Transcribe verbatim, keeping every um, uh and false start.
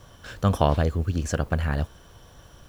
ต้องขออภัยคุณผู้หญิงสำหรับปัญหาแล้ว